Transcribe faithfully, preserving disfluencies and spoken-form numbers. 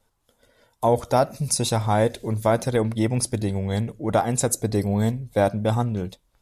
Auch Datensicherheit und weitere Umgebungsbedingungen oder Einsatzbedingungen werden behandelt.